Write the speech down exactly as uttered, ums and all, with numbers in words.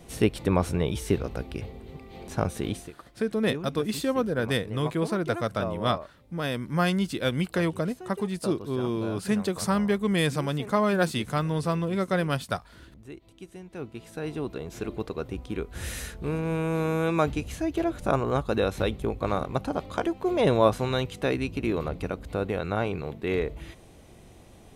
世来てますね。一世だったっけ、三世一世か。それとね、あと石山寺で農協された方には前毎日あみっかよっかね、確実先着さんびゃくめい様に可愛らしい観音さんの描かれました。敵全体を撃砕状態にすることができる。うーん、まあ撃砕キャラクターの中では最強かな。まあ、ただ火力面はそんなに期待できるようなキャラクターではないので、